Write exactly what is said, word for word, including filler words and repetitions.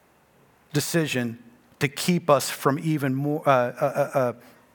decision to keep us from even more, uh, uh, uh,